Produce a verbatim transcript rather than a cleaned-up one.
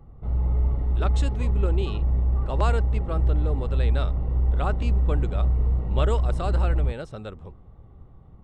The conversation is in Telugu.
లక్షద్వీప్లోని కవారత్తి ప్రాంతంలో మొదలైన రాతీబ్ పండుగ మరో అసాధారణమైన సందర్భం.